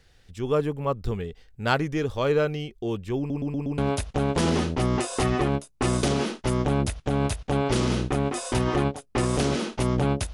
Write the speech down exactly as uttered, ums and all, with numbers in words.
যোগাযোগ মাধ্যমে নারীদের হয়রানি ও যৌন